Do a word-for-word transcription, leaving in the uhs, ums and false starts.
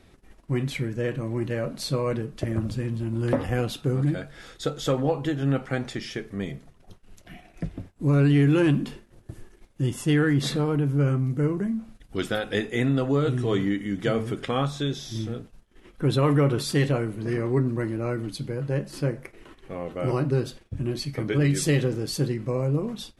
went through that. I went outside at Townsend and learned house building. Okay. So, so what did an apprenticeship mean? Well, you learnt the theory side of um, building. Was that in the work, yeah. or you, you go yeah. for classes? Because yeah. I've got a set over there. I wouldn't bring it over. It's about that thick, oh, about like this. And it's a complete a set of the city bylaws.